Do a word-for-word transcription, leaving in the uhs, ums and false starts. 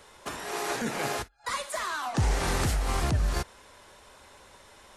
带走。